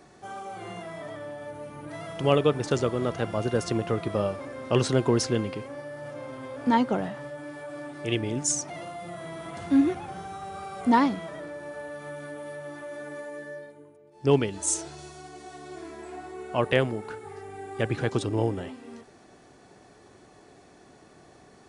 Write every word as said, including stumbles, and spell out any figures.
তোমাৰ লগত mister জগন্নাথে budget এষ্টিমেটৰ কিবা আলোচনা কৰিছিলে নেকি? নাই কৰা। Any mails? Mhm. নাই। No mails. আৰু তেওঁ মোক ইয়াৰ বিষয়ে একো জনোৱাও নাই।